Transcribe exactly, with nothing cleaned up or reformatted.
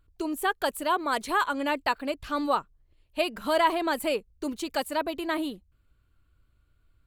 तुमचा कचरा माझ्या अंगणात टाकणे थांबवा. हे घर आहे माझे, तुमची कचरापेटी नाही!